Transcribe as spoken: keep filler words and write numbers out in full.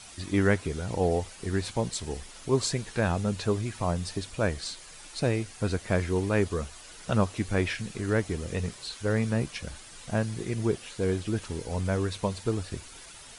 is irregular or irresponsible, will sink down until he finds his place, say as a casual labourer, an occupation irregular in its very nature, and in which there is little or no responsibility.